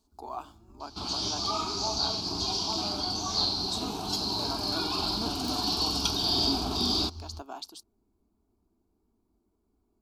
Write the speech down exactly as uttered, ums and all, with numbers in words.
vaikkapa eläkeläisten väestöstä.